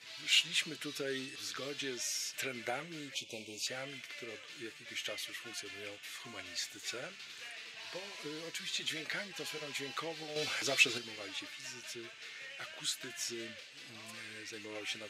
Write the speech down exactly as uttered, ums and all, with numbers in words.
Szliśmy tutaj w zgodzie z trendami czy tendencjami, które od jakiegoś czasu już funkcjonują w humanistyce, bo y, oczywiście dźwiękami, tą sferą dźwiękową zawsze zajmowali się fizycy, akustycy, y, zajmowali się